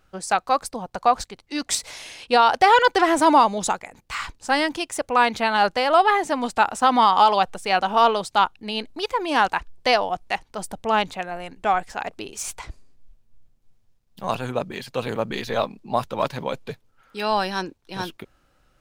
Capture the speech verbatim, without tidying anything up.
kaksituhattakaksikymmentäyksi. Ja tehän olette vähän samaa musakenttää. Cyan Kicks ja Blind Channel, teillä on vähän semmoista samaa aluetta sieltä hallusta, niin mitä mieltä te ootte tuosta Blind Channelin Dark Side-biisistä? No, se hyvä biisi, tosi hyvä biisi ja mahtavaa, että he voitti. Joo, ihan, ihan